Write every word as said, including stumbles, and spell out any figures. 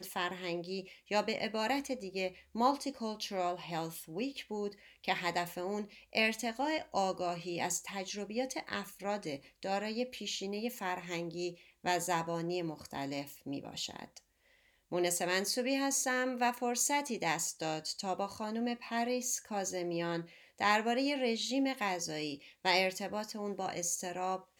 فرهنگی یا به عبارت دیگه Multicultural Health Week بود که هدف اون ارتقاء آگاهی از تجربیات افراد دارای پیشینه فرهنگی و زبانی مختلف می باشد. مونس منصوبی هستم و فرصتی دست داد تا با خانم پریس کاظمیان درباره رژیم غذایی و ارتباط اون با اضطراب